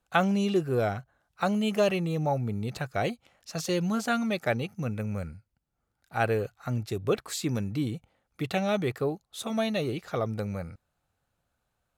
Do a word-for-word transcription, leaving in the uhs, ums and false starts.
आंनि लोगोआ आंनि गारिनि मावमिननि थाखाय सासे मोजां मेकानिक मोनदोंमोन, आरो आं जोबोद खुसिमोन दि बिथाङा बेखौ समायनायै खालामदोंमोन।